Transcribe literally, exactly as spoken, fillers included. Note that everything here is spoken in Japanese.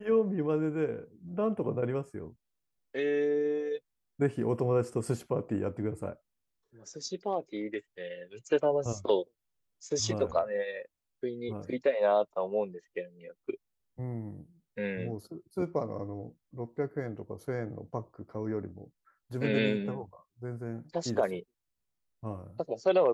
曜日までで、なんとかなりますよ。えぜひお友達と寿司パーティーやってください。ー、もう寿司パーティーいいですね。めっちゃ楽しはそう。寿い。司とかはね、食いに、い。はい。食いたいなとは思うんですけどね、よく。うん。うん。もうス、スーパーのあの、ろっぴゃくえんとかせんえんのパック買うよりも、自う分で握ったん。方が全然いいですよ。確かに。は確かに、それでも